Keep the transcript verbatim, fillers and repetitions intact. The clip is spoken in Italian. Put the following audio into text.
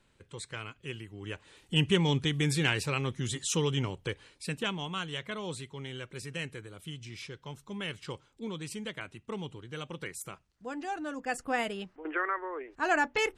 Toscana e Liguria. In Piemonte i benzinai saranno chiusi solo di notte. Sentiamo Amalia Carosi con il presidente della Figis Confcommercio, uno dei sindacati promotori della protesta. Buongiorno Luca Squeri. Buongiorno a voi. Allora, perché